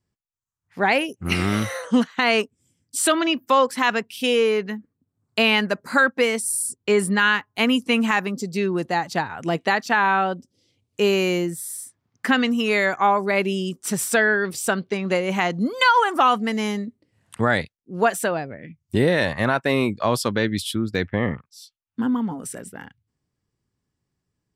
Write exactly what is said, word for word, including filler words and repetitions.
right? Mm-hmm. Like, so many folks have a kid and the purpose is not anything having to do with that child. Like, that child is coming here already to serve something that it had no involvement in. Right. Whatsoever. Yeah. And I think also babies choose their parents. My mom always says that.